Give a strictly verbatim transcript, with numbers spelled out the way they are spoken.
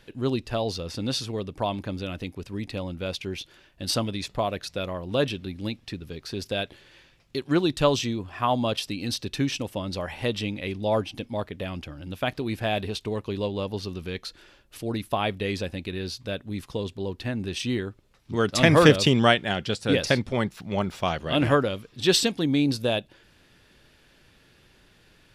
It really tells us, and this is where the problem comes in, I think, with retail investors and some of these products that are allegedly linked to the V I X, is that it really tells you how much the institutional funds are hedging a large market downturn. And the fact that we've had historically low levels of the V I X, forty-five days I think it is, that we've closed below ten this year. We're at ten fifteen right now, just at yes. ten point one five right unheard now. Unheard of. It just simply means that